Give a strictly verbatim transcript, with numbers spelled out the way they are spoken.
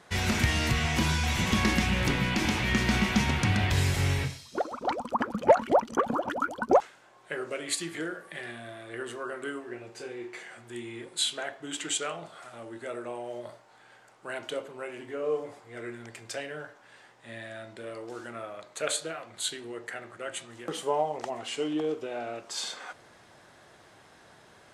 Hey everybody, Steve here, and here's what we're going to do. We're going to take the SMAC booster cell. Uh, we've got it all ramped up and ready to go. We got it in a container, and uh, we're going to test it out and see what kind of production we get. First of all, I want to show you that